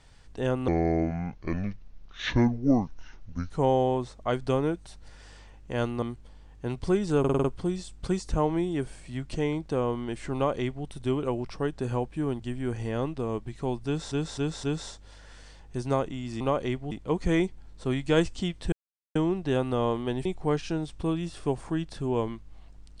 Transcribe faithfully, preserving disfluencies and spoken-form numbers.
and um, and it should work because I've done it, and um, and please uh please please tell me if you can't um if you're not able to do it. I will try to help you and give you a hand uh, because this this this this is not easy. Not able. Okay, so you guys keep tuned, and um and if any questions, please feel free to um